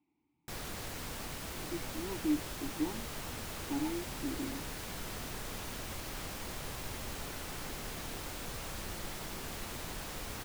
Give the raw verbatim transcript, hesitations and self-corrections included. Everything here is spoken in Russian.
Новый сезон, вторая серия.